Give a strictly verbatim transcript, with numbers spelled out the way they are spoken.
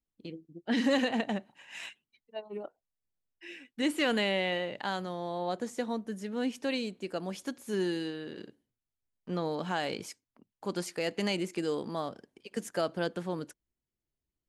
いろいろ。いろいろですよね。あの、私本当自分一人っていうかもう一つの、はい、しことしかやってないですけど、まあ、いくつかプラットフォーム